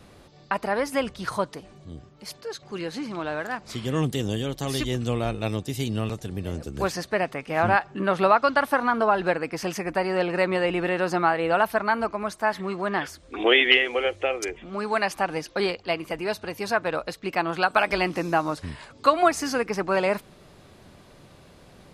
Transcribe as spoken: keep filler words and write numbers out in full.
a través del Quijote. Esto es curiosísimo, la verdad. Sí, yo no lo entiendo. Yo lo he estado leyendo sí. la, la noticia y no la termino de entender. Pues espérate, que ahora mm. nos lo va a contar Fernando Valverde, que es el secretario del Gremio de Libreros de Madrid. Hola, Fernando, ¿cómo estás? Muy buenas. Muy bien, buenas tardes. Muy buenas tardes. Oye, la iniciativa es preciosa, pero explícanosla para que la entendamos. Mm. ¿Cómo es eso de que se puede leer